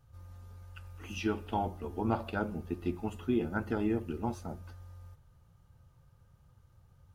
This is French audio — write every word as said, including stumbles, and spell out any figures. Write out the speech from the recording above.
Plusieurs temples remarquables ont été construits à l'intérieur de l'enceinte.